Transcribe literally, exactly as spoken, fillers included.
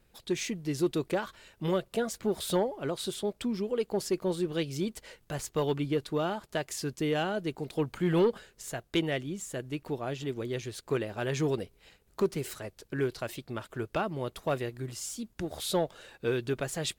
Forte chute des autocars, moins quinze pour cent. Alors ce sont toujours les conséquences du Brexit. Passeport obligatoire, taxe T A, des contrôles plus longs. Ça pénalise, ça décourage les voyages scolaires à la journée. Côté fret, le trafic marque le pas, moins trois virgule six pour cent de passages